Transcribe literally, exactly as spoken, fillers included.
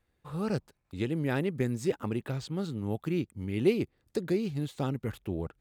حٲرتھ ییٚلہ میانہ بیٚنٛزِ امریکہس منٛز نوکری میلییہ تہٕ گٔیہ ہنٛدوستان پیٹھٕ تور۔